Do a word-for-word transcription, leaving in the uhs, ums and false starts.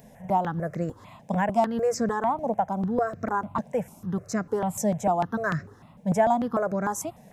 dalam negeri. Penghargaan ini, saudara, merupakan buah peran aktif Dukcapil se-Jawa Tengah menjalani kolaborasi